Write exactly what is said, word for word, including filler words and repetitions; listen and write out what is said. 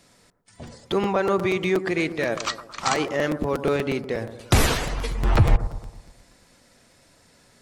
तुम बनो video creator, I am photo editor.